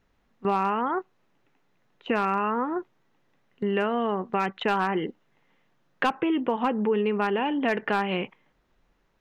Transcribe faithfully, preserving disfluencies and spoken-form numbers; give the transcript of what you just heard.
वा चा ल वाचाल। कपिल बहुत बोलने वाला लड़का है।